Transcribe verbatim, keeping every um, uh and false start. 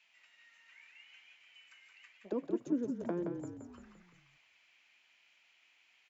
доктор чужестранец.